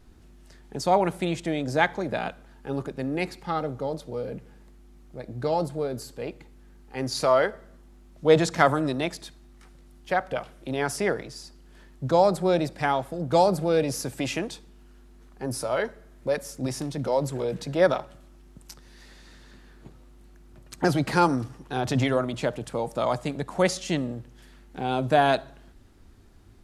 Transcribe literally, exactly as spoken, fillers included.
And so I want to finish doing exactly that and look at the next part of God's Word. Let God's words speak. And so we're just covering the next chapter in our series. God's Word is powerful. God's Word is sufficient. And so let's listen to God's Word together. As we come uh, to Deuteronomy chapter twelve, though, I think the question uh, that